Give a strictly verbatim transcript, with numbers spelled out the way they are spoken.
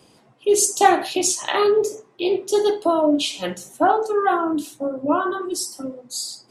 He stuck his hand into the pouch and felt around for one of the stones.